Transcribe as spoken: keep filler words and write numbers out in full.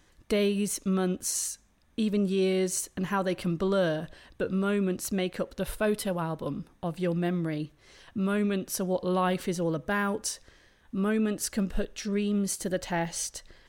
days, months, even years, and how they can blur, but moments make up the photo album of your memory. Moments are what life is all about. Moments can put dreams to the test,